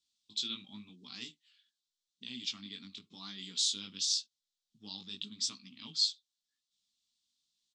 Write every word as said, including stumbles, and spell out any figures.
to them on the way. Yeah, you're trying to get them to buy your service while they're doing something else.